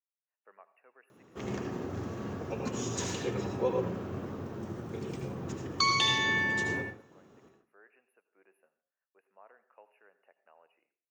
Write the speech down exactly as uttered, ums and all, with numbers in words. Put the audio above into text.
from October sixteenth. The convergence of Buddhism with modern culture and technology.